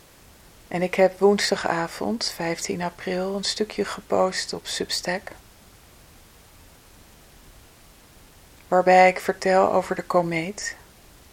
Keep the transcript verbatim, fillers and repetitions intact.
En ik heb woensdagavond, vijftien april, een stukje gepost op Substack. Waarbij ik vertel over de komeet.